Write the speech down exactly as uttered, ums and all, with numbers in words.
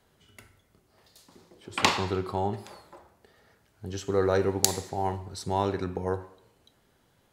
just in front of the cone. And just with our lighter we're going to form a small little burr